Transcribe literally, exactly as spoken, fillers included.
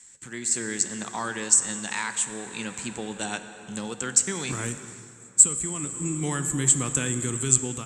producers and the artists and the actual, you know, people that know what they're doing. Right. So if you want more information about that, you can go to visible dot